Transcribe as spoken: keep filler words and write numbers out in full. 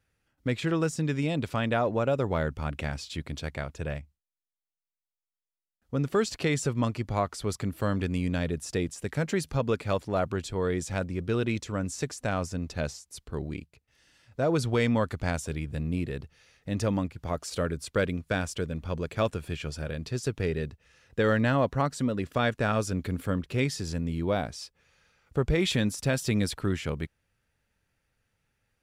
Make sure to listen to the end to find out what other Wired podcasts you can check out today. When the first case of monkeypox was confirmed in the United States, the country's public health laboratories had the ability to run six thousand tests per week. That was way more capacity than needed. Until monkeypox started spreading faster than public health officials had anticipated, there are now approximately five thousand confirmed cases in the U S. For patients, testing is crucial because